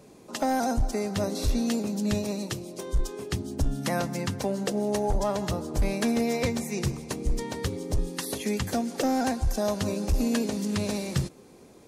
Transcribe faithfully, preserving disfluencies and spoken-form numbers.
Pape mashine yamepungua mapenzi, sijui kampata mwingine.